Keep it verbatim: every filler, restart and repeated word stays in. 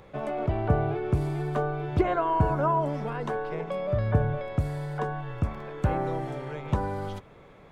Get on home while you can.